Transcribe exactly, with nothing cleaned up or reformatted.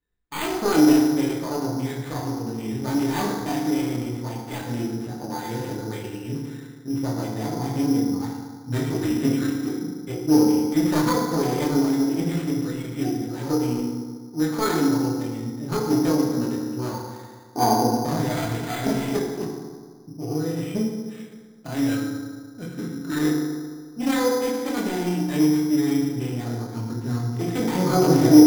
I find that there's all the weird trouble with the news. I mean, I was fascinated in these, like, Japanese encephalitis and the rabies and stuff like that. Like, I mean, this will be interesting. It will be. And so hopefully everyone, it'll be interesting for you too, because I will be recording the whole thing and, and hopefully filming some of it as well. Oh, my God. Boy, I know. This is great. You know, it's going to be an experience being out of our comfort zone. It's going to